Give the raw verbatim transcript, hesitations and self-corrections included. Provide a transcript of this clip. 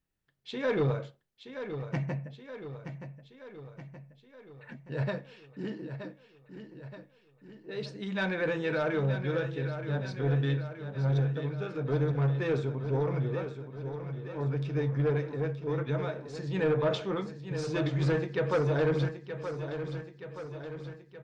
Şey arıyorlar. Şey arıyorlar. Şey arıyorlar. Şey arıyorlar. Şey arıyorlar. Ya, i- ya, i- ya, i- ya işte ilanı veren yeri arıyorlar. Diyorlar ki ya biz böyle bir müracaatta bulunacağız da böyle bir madde yazıyor. Bu doğru mu diyorlar. Doğru mu diyorlar. Oradaki de gülerek evet doğru diyor ama siz yine de başvurun. Biz size bir güzellik yaparız. Ayrımcılık yaparız. Ayrımcılık yaparız. Ayrımcılık yaparız.